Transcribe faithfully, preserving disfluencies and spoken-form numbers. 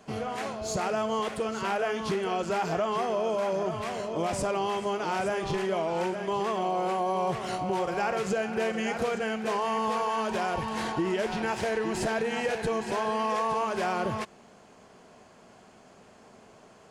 سلامات علیک یا زهرا و سلام علیک یا اما. مرده رو زنده میکنه مادر، یک نخ روسری تو مادر.